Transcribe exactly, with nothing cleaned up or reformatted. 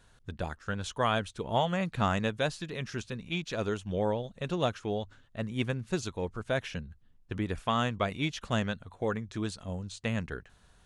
The doctrine ascribes to all mankind a vested interest in each other's moral, intellectual, and even physical perfection, to be defined by each claimant according to his own standard.